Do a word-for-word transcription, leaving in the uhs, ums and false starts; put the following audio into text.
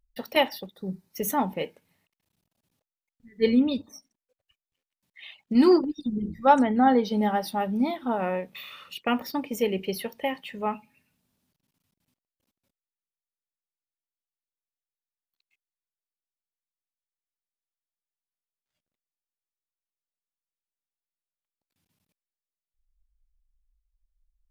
Sur Terre, surtout. C'est ça, en fait. Il y a des limites. Nous, oui, mais tu vois, maintenant, les générations à venir, euh, pff, j'ai pas l'impression qu'ils aient les pieds sur Terre, tu vois.